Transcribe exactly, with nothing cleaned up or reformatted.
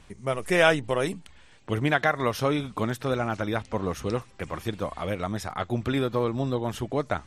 Bueno, ¿qué hay por ahí? Pues mira, Carlos, hoy con esto de la natalidad por los suelos, que por cierto, a ver, la mesa, ¿ha cumplido todo el mundo con su cuota?